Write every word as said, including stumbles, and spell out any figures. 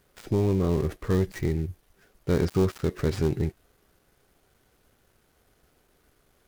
small amount of protein that is also present in